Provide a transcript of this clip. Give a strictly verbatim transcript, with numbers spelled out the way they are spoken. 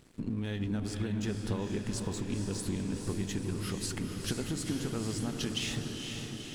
mieli na względzie to, w jaki sposób inwestujemy w powiecie wieruszowskim. Przede wszystkim trzeba zaznaczyć